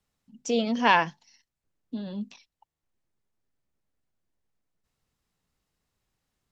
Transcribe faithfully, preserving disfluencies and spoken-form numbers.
จริงค่ะอืม